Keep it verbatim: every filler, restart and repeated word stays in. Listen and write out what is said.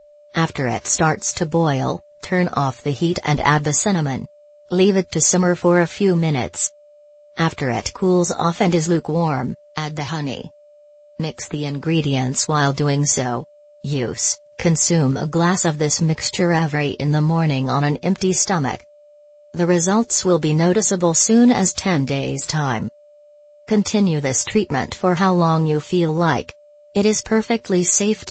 After it starts to boil, turn off the heat and add the cinnamon. Leave it to simmer for a few minutes. After it cools off and is lukewarm, add the honey. Mix the ingredients while doing so. Use: consume a glass of this mixture every in the morning on an empty stomach. The results will be noticeable soon as ten days time. Continue this treatment for how long you feel like. It is perfectly safe